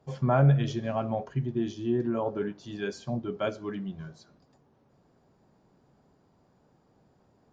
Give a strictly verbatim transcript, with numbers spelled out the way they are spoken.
Hofmann est généralement privilégié lors de l'utilisation de bases volumineuses.